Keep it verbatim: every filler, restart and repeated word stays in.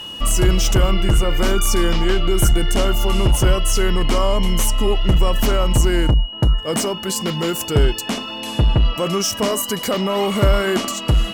Zehn Sterne dieser Welt zählen, jedes Detail von uns erzählen und abends gucken war Fernsehen, als ob ich ne Milf date. War nur Spaß, die kann no hate.